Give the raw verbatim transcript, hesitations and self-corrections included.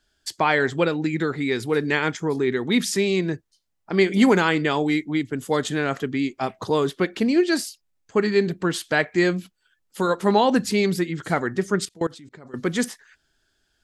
inspires, what a leader he is, what a natural leader. We've seen, I mean, you and I know we, we've been fortunate enough to be up close, but can you just put it into perspective for from all the teams that you've covered, different sports you've covered, but just